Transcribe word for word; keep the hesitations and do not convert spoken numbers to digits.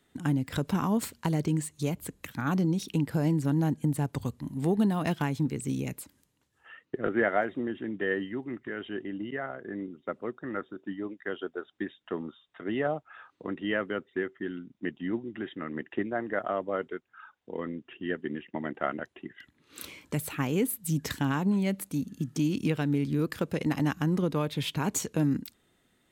eine Krippe auf, allerdings jetzt gerade nicht in Köln, sondern in Saarbrücken. Wo genau erreichen wir Sie jetzt? Ja, Sie erreichen mich in der Jugendkirche Elia in Saarbrücken. Das ist die Jugendkirche des Bistums Trier. Und hier wird sehr viel mit Jugendlichen und mit Kindern gearbeitet. Und hier bin ich momentan aktiv. Das heißt, Sie tragen jetzt die Idee Ihrer Milieukrippe in eine andere deutsche Stadt. Ähm,